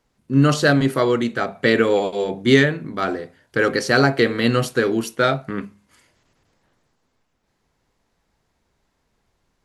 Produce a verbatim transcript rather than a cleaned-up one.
no sea mi favorita, pero bien, vale. Pero que sea la que menos te gusta. mm.